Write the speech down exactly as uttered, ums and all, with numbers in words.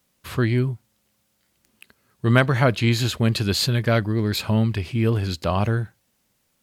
for you? Remember how Jesus went to the synagogue ruler's home to heal his daughter?